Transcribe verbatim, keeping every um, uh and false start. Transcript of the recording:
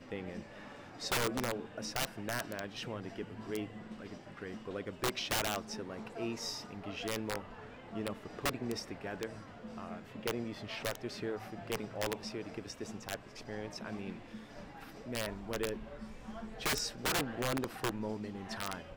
thing. And so, you know, aside from that, man, I just wanted to give a great, like a great, but like a big shout out to like Ace and Guillermo, you know, for putting this together, uh, for getting these instructors here, for getting all of us here to give us this type of experience. I mean, man, what a, just what a wonderful moment in time.